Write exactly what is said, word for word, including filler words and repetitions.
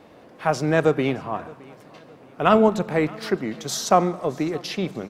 has never been higher. And I want to pay tribute to some of the achievements